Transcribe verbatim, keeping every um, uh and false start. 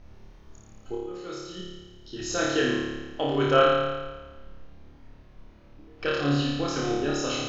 Rossi, qui est cinquième en Bretagne. quatre-vingt-dix-huit points, c'est vraiment bien, sachant